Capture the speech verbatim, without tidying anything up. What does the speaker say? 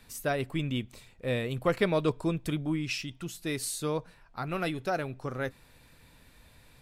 e quindi eh, in qualche modo contribuisci tu stesso a non aiutare un corretto